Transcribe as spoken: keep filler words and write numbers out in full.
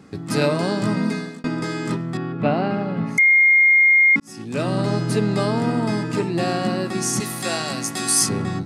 Le temps passe si lentement que la vie s'efface doucement.